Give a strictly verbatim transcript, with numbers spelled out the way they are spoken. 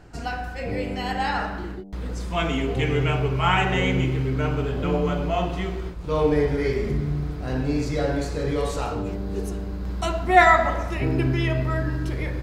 Good luck figuring that out. It's funny, you can remember my name, you can remember that no one mugged you. No name, lady. Amnesia misteriosa. It's an unbearable thing to be a burden to you.